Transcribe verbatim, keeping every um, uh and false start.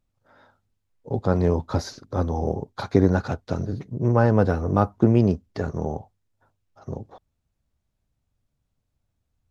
お金をかす、あの、かけれなかったんで、前まであの、Mac mini ってあの、あの、